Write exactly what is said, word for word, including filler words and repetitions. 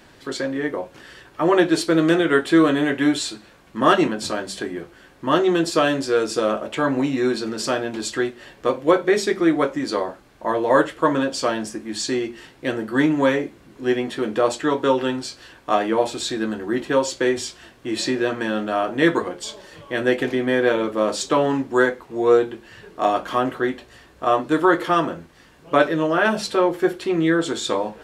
for San Diego. I wanted to spend a minute or two and introduce monument signs to you. Monument signs is a, a term we use in the sign industry, but what basically what these are are large permanent signs that you see in the greenway leading to industrial buildings. Uh, you also see them in retail space. You see them in uh, neighborhoods, and they can be made out of uh, stone, brick, wood, uh, concrete. Um, they're very common. But in the last oh, fifteen years or so,